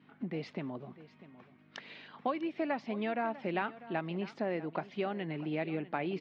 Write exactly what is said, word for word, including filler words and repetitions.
de este modo. Hoy dice la señora Celaá, la ministra de Educación, en el diario El País,